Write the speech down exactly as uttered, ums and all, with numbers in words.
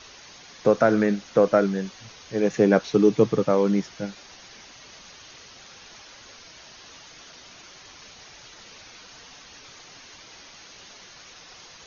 Totalmente, totalmente. Eres el absoluto protagonista.